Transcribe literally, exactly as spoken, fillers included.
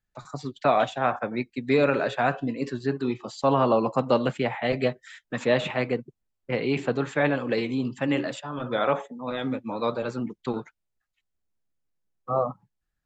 التخصص بتاعه أشعة، فبيقرا الأشعات من A to Z ويفصلها لو لا قدر الله فيها حاجة، ما فيهاش حاجة، دي فيها إيه. فدول فعلا قليلين، فني الأشعة ما بيعرفش إن هو يعمل الموضوع ده، لازم دكتور. اه